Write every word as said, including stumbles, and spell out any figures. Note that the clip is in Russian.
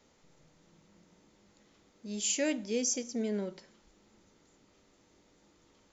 еще десять минут